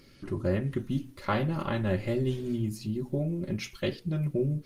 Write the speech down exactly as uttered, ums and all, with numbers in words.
kulturellen Gebiet keiner einer Hellenisierung entsprechenden